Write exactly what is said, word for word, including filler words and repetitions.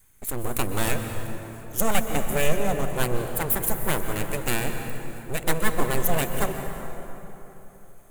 Trong bối cảnh mới, du lịch được ví như một ngành chăm sóc sức khỏe của nền kinh tế. Những đóng góp của ngành du lịch không